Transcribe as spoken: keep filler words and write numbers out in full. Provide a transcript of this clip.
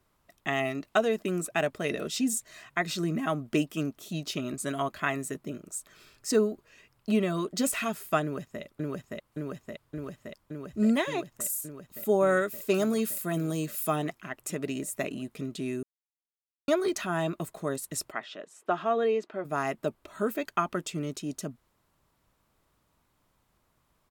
and other things at a Play-Doh. She's actually now baking keychains and all kinds of things. So, you know, just have fun with it and with it and with it and with it and with it. Next, for family-friendly fun activities that you can do. Family time, of course, is precious. The holidays provide the perfect opportunity to